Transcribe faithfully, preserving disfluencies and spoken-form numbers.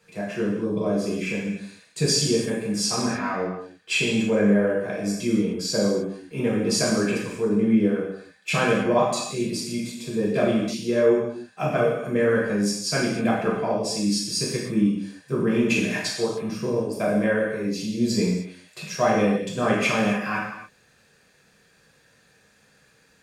architecture of globalization to see if it can somehow change what America is doing. So, you know, in December, just before the new year, China brought a dispute to the W T O about America's semiconductor policies, specifically the range of export controls that America is using to try to deny China access